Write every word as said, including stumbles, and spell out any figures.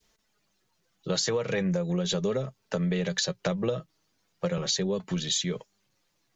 La seua renda golejadora també era acceptable per a la seua posició.